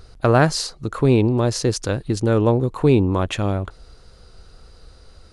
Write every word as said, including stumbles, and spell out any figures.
Alas, the queen, my sister, is no longer queen, my child.